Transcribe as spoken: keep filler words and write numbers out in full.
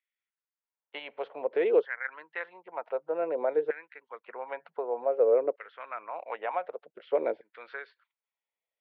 Y pues como te digo, o sea, realmente alguien que maltrata a un animal es alguien que en cualquier momento pues va a maltratar a una persona, ¿no? O ya maltrató personas. Entonces,